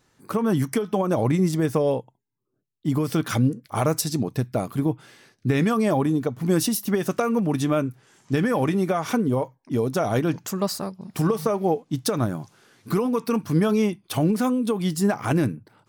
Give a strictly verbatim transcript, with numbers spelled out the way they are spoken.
그러면 육 개월 동안에 어린이집에서 이것을 감, 알아채지 못했다. 그리고 네 명의 어린이가 보면 씨씨티비에서 다른 건 모르지만 네 명의 어린이가 한 여, 여자 아이를 둘러싸고 둘러싸고 있잖아요. 그런 것들은 분명히 정상적이지는 않은